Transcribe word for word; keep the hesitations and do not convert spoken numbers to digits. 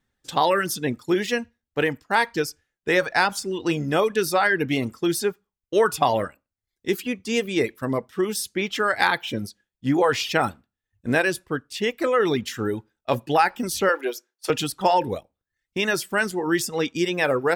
tolerance and inclusion, but in practice, they have absolutely no desire to be inclusive or tolerant. If you deviate from approved speech or actions, you are shunned. And that is particularly true of Black conservatives such as Caldwell. He and his friends were recently eating at a